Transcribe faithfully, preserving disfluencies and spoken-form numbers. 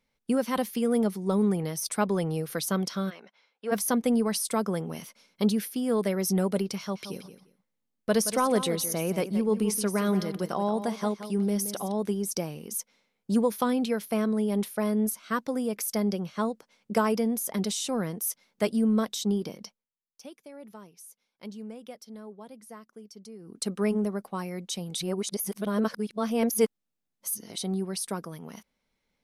You have had a feeling of loneliness troubling you for some time. You have something you are struggling with, and you feel there is nobody to help you. But astrologers say that you will be surrounded with all the help you missed all these days. You will find your family and friends happily extending help, guidance, and assurance that you much needed. Take their advice, and you may get to know what exactly to do to bring the required change you were struggling with.